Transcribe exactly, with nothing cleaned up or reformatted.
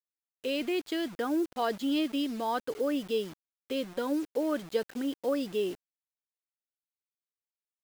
एह्दे च द'ऊं फौजियें दी मौत होई गेई ते द'ऊं होर जख्मी होई गे।